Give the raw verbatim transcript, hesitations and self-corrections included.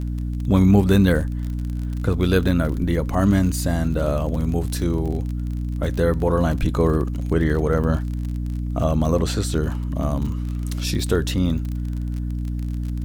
when we moved in there, because we lived in uh, the apartments, and uh, when we moved to right there, borderline Pico or Whittier or whatever, uh, my little sister, um, she's thirteen.